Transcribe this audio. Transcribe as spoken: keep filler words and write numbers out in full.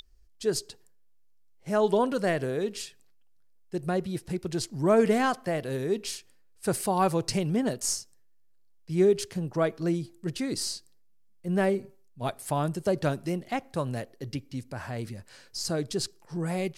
just held onto that urge, that maybe if people just rode out that urge for five or ten minutes, the urge can greatly reduce. And they might find that they don't then act on that addictive behaviour. So just gradually